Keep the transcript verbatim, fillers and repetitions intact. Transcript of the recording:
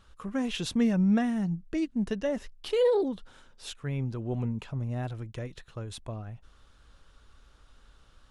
"Gracious me, a man beaten to death, killed!" screamed a woman coming out of a gate close by.